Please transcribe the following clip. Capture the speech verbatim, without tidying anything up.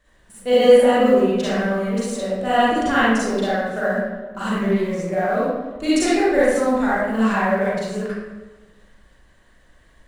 It is, I believe, generally understood that at the time to which I refer, a hundred years ago, they took a personal part in the higher branches of